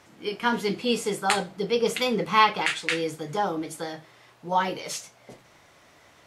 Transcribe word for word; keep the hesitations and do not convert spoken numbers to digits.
it comes in pieces. The, the biggest thing to pack actually is the dome. It's the widest.